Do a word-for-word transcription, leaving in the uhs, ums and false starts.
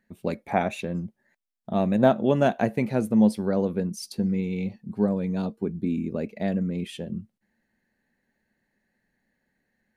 like passion. Um, and that one that I think has the most relevance to me growing up would be like animation.